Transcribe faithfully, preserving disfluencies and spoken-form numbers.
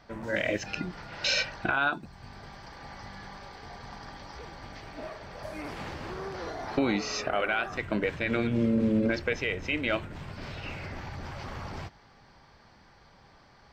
We're asking. Um. Uy, ahora se convierte en un, una especie de simio.